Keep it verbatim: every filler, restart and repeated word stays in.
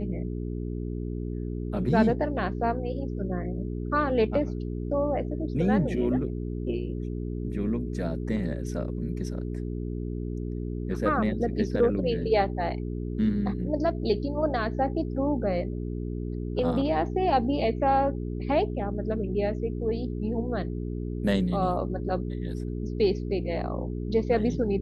है। अभी ज्यादातर नासा में ही सुना है। हाँ, हाँ, लेटेस्ट तो ऐसे कुछ सुना नहीं, नहीं है जो ना लोग कि। जो लोग जाते हैं ऐसा उनके साथ, जैसे हाँ, अपने यहाँ से मतलब कई सारे इसरो लोग तो गए। इंडिया का है। हम्म। मतलब लेकिन वो नासा के थ्रू गए ना। हाँ इंडिया से अभी ऐसा है क्या, मतलब इंडिया से कोई ह्यूमन नहीं नहीं नहीं, मतलब नहीं ऐसा, स्पेस पे गया हो, जैसे अभी नहीं। सुनीता